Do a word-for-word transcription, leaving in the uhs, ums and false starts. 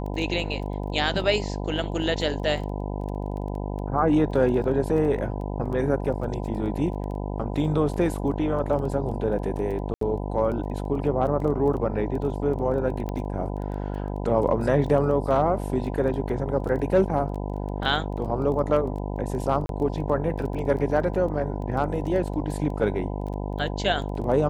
देख लेंगे। यहाँ तो भाई कुल्लम कुल्ला चलता है। हाँ ये तो है। ये तो जैसे हम मेरे साथ क्या फनी चीज हुई थी, हम तीन दोस्त थे स्कूटी में, मतलब हमेशा घूमते रहते थे। तो कॉल स्कूल के बाहर मतलब रोड बन रही थी, तो उस पर बहुत ज़्यादा गिट्टी था। तो अब अब नेक्स्ट डे हम लोग का फिजिकल एजुकेशन का प्रैक्टिकल था। हाँ तो हम लोग मतलब ऐसे शाम को कोचिंग पढ़ने ट्रिपलिंग करके जा रहे थे, और मैंने ध्यान नहीं दिया, स्कूटी स्लिप कर गई। अच्छा। तो भाई हम